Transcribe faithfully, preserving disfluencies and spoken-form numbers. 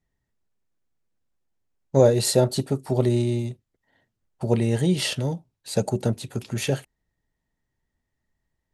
Ouais, et c'est un petit peu pour les pour les riches, non? Ça coûte un petit peu plus cher.